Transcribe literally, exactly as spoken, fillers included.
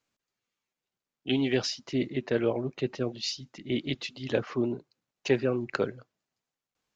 L'université est alors locataire du site et étudie la faune cavernicole.